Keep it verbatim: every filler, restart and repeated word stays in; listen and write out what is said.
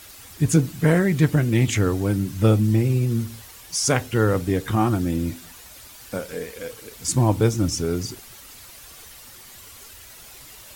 It's a very different nature when the main sector of the economy, uh, small businesses,